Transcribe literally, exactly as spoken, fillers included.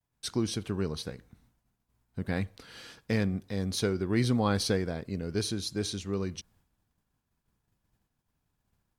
exclusive to real estate. Okay. And, and so the reason why I say that, you know, this is, this is really